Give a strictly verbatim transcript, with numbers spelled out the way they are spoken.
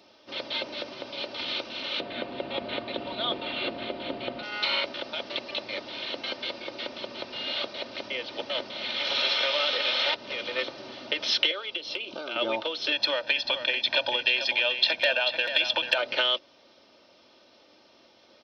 It's scary to see. Uh, we posted it to our Facebook page a couple of days ago. Check that out there, facebook dot com.